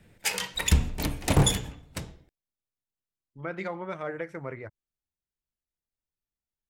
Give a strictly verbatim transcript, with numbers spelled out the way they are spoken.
मैं दिखाऊंगा मैं हार्ट अटैक से मर गया।